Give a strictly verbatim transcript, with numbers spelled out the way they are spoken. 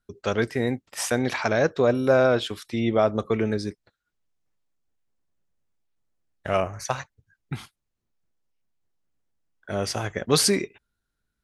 اضطريتي ان انت تستني الحلقات ولا شفتيه بعد ما كله نزل؟ اه صح. اه صح كده، بصي.